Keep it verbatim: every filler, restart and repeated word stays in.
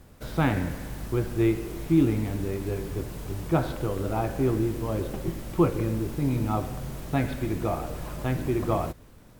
sang with the feeling and the, the, the, the gusto that I feel these boys put in the singing of Thanks Be to God. Thanks Be to God.